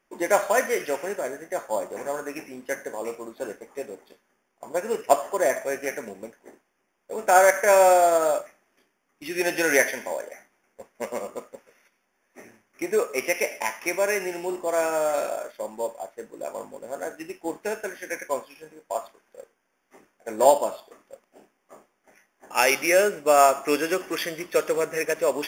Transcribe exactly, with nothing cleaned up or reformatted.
যেটা হয় যে যখনই প্যারালিসিসটা হয়, যখন আমরা দেখি তিন চারটে ভালো প্রডিউসার এফেক্টেড হচ্ছে, আমরা কিন্তু ধাপ করে এক হয়ে গিয়ে একটা মুভমেন্ট করি এবং তার একটা কিছুদিনের জন্য রিয়াকশন পাওয়া যায়। কিন্তু এটাকে একেবারে নির্মূল করা সম্ভব আছে বলে আমার মনে হয় না। যদি করতে হয় তাহলে সেটা একটা কনস্টিটিউশন থেকে পাস করতে হবে, একটা ল পাস করতে হবে। আইডিয়াস বা প্রযোজক প্রসেনজিৎ চট্টোপাধ্যায়ের কাছে অবশ্যই